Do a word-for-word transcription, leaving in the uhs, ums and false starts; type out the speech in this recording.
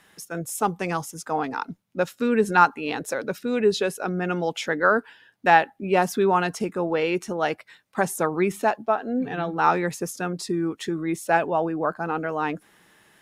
then something else is going on. The food is not the answer. The food is just a minimal trigger that, yes, we want to take away to like press the reset button mm-hmm. and allow your system to to reset while we work on underlying